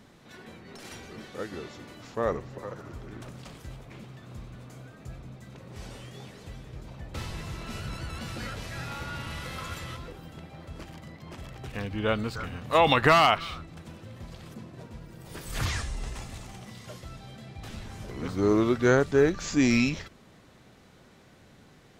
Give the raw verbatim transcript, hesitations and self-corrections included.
I got some fighter fighter, dude. Can't do that in this game. Oh my gosh! Let's go to the goddamn sea.